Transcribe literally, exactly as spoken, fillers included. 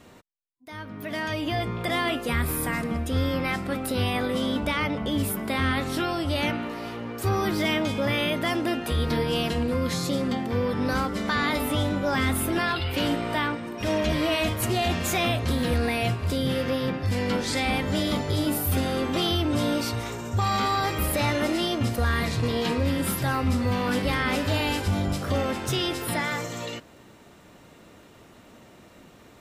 Dobro jutro, ja sam Tina, po cijeli dan istražujem. Pužem, gledam, dodirujem, njušim, budno pazim, glasno pitam. Tu je cvijeće i leptiri, puževi i sivi miš. Pod zelenim vlažnim listom moja je kućica.